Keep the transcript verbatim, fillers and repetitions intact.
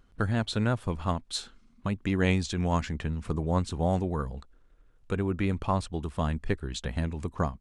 Perhaps enough of hops might be raised in Washington for the wants of all the world, but it would be impossible to find pickers to handle the crop.